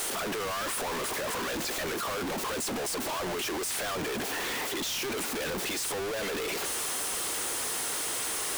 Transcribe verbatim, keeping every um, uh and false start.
Under our form of government and the cardinal principles upon which it was founded, it should have been a peaceful remedy.